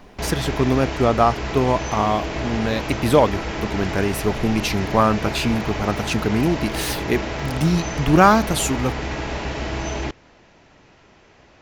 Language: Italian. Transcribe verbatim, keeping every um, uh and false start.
essere secondo me più adatto a un episodio documentaristico, quindi cinquantacinque quarantacinque minuti e di durata sulla